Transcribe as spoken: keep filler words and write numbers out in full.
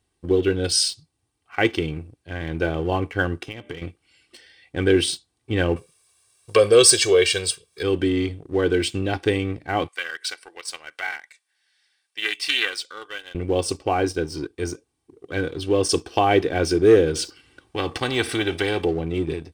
wilderness hiking and uh, long-term camping. And there's, you know, but in those situations, it'll be where there's nothing out there except for what's on my back. The AT, as urban and well supplied as is, as well supplied as it is, will have plenty of food available when needed.